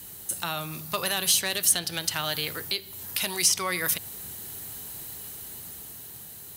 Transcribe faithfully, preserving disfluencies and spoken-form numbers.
um, but without a shred of sentimentality. It, it can restore your faith.